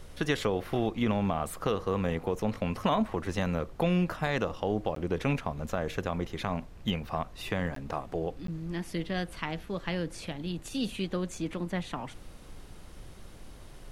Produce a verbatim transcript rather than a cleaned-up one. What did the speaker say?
世界首富伊隆·马斯克和美国总统特朗普之间的公开的毫无保留的争吵呢，在社交媒体上引发轩然大波。嗯，那随着财富还有权力继续都集中在少数